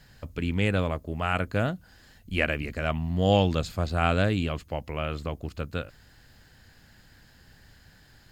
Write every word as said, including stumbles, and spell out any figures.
primera de la comarca i ara havia quedat molt desfasada i els pobles del costat